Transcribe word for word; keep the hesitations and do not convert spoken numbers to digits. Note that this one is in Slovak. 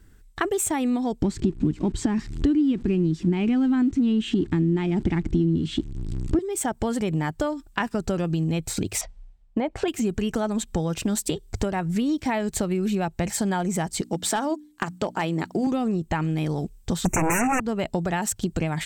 aby sa im mohol poskytnúť obsah, ktorý je pre nich najrelevantnejší a najatraktívnejší. Poďme sa pozrieť na to, ako to robí Netflix. Netflix je príkladom spoločnosti, ktorá vynikajúco využíva personalizáciu obsahu, a to aj na úrovni thumbnailov. To sú náhodové obrázky pre váš